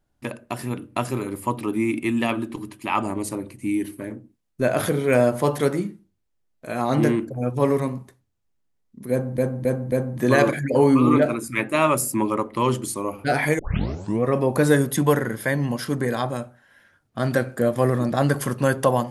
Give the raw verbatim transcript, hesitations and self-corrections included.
اخر اخر الفتره دي ايه اللعبه اللي انت كنت بتلعبها مثلا كتير، فاهم؟ لا، اخر آه، فتره دي آه، عندك امم فالورانت. بجد بجد بجد بجد لعبه حلوه قوي فالورانت انا ولا. سمعتها بس ما جربتهاش بصراحه. لا حلو، جربها وكذا يوتيوبر فاهم مشهور بيلعبها. عندك فالورانت، عندك فورتنايت طبعا.